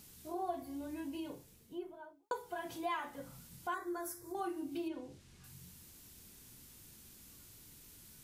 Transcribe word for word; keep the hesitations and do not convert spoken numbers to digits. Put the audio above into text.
Родину любил и врагов проклятых под Москвою бил.